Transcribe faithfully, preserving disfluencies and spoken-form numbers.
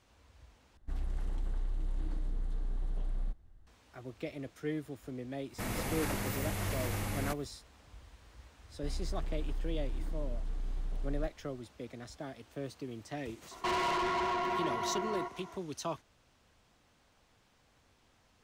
I was getting approval from my mates in school because Electro, when I was, so this is like eighty-three, eighty-four, when Electro was big and I started first doing tapes, you know, suddenly people were talking